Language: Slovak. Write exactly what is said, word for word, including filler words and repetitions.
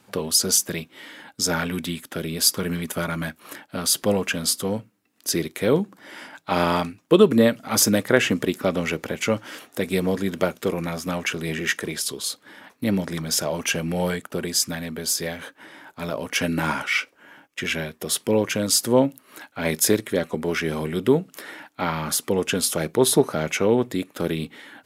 tou sestry, za ľudí, ktorí, s ktorými vytvárame spoločenstvo, cirkev. A podobne, asi najkrajším príkladom, že prečo, tak je modlitba, ktorú nás naučil Ježiš Kristus. Nemodlíme sa Oče môj, ktorý si na nebesiach, ale Oče náš. Čiže to spoločenstvo aj cirkvi ako Božieho ľudu a spoločenstvo aj poslucháčov, tí, ktorí